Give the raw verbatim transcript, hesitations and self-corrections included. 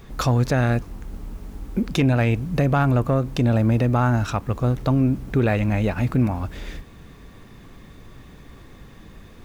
เขาจะกินอะไรได้บ้างแล้วก็กินอะไรไม่ได้บ้างครับแล้วก็ต้องดูแลยังไงอยากให้คุณหมอ